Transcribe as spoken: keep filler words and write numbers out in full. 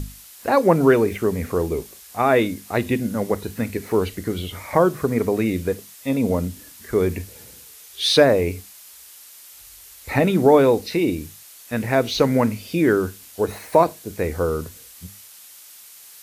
That one really threw me for a loop. I, I didn't know what to think at first because it was hard for me to believe that anyone could say penny royalty and have someone hear or thought that they heard